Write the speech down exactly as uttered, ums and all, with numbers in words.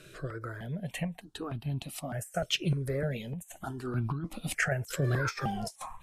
program attempted to identify such invariants under a group of transformations.